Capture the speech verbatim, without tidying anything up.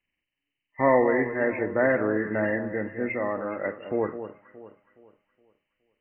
Holly has a battery named in his honor at Fort